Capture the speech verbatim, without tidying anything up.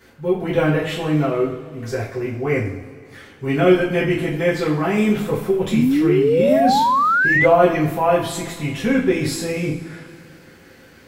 But we don't actually know exactly when. We know that Nebuchadnezzar reigned for forty-three years. He died in five sixty-two B C.